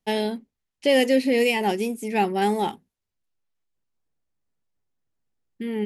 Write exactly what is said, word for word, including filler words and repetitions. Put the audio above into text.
嗯，这个就是有点脑筋急转弯了。嗯，